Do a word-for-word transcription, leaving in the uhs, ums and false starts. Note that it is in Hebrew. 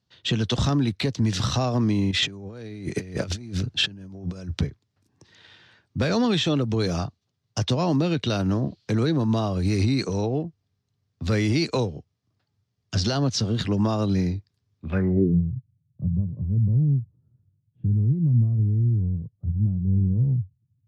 שלתוכם ליקט מבחר משיעורי אביו שנאמרו בעל פה. ביום הראשון לבריאה, התורה אומרת לנו, אלוהים אמר, יהי אור, ויהי אור. אז למה צריך לומר לי, ויהי אור? הרי ברור, שאלוהים אמר, יהי אור, אז מה, לא יהיה אור?